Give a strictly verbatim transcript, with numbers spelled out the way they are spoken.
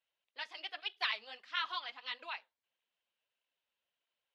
แล้วฉันก็จะไม่จ่ายเงินค่าห้องอะไรทั้งนั้นด้วย